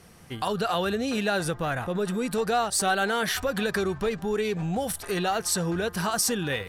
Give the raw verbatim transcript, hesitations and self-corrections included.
او د اولنی علاج لپاره په مجموعي توګه سالانه شپږ لکه روپۍ پورې مفت علاج سهولت حاصل لې.